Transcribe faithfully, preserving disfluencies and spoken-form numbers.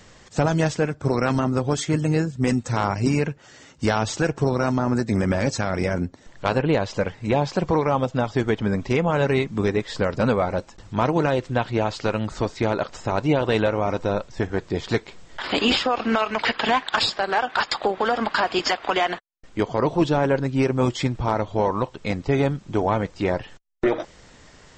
Salam yaşlar, programmamıza hoş geldiniz. Men Tahir. Yaşlar programmamızı dinlemeye çağıryan. Qadirli yaşlar, yaşlar programmasına söhbetimizin temaları bugündeki işlerden ibaret. Mar vilayetindeki yaşların sosyal-iqtisadi ýagdaýlary barada söhbetleşlik. İş orunlaryny köpürak açdalar, gatygogular mukadijak bolýan. Ýokary hujaýlaryny girmek üçin parahorluk entegem dowam etýär.